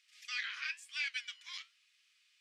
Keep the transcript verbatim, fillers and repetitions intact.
Like a hot slap in the puss.